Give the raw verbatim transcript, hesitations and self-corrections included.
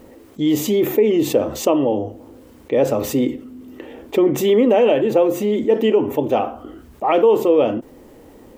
意思非常深奧嘅一首詩。從字面睇嚟，呢首詩一啲都唔複雜，大多數人